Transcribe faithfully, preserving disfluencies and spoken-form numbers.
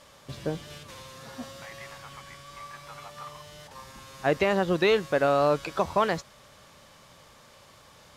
Ahí tienes a Sutil, pero ¿qué cojones?